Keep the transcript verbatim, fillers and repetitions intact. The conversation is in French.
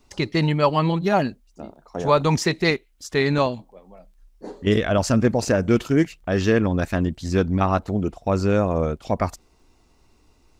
qui était numéro un mondial. Putain, tu vois, donc c'était, c'était énorme, quoi. Voilà. Et alors, ça me fait penser à deux trucs. À Gel, on a fait un épisode marathon de trois heures, euh, trois parties.